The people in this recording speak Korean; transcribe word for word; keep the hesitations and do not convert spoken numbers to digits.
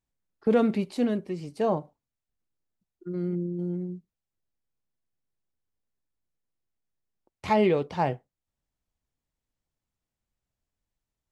그럼 비추는 뜻이죠? 음, 달요, 달.